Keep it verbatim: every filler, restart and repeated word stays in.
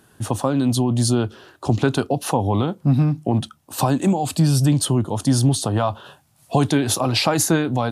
Die verfallen in so diese komplette Opferrolle mhm. und fallen immer auf dieses Ding zurück, auf dieses Muster. Ja, heute ist alles scheiße, weil